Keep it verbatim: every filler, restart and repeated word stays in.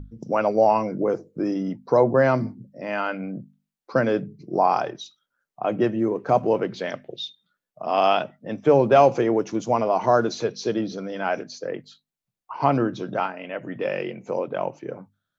went along with the program and printed lies. I'll give you a couple of examples. Uh, in Philadelphia, which was one of the hardest hit cities in the United States, hundreds are dying every day in Philadelphia.